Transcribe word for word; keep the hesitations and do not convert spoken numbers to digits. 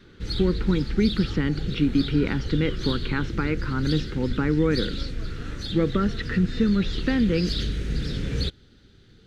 four point three percent G D P estimate forecast by economists polled by Reuters. Robust consumer spending